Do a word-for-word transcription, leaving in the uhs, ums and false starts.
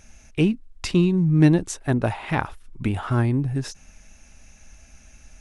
eighteen minutes and a half behind his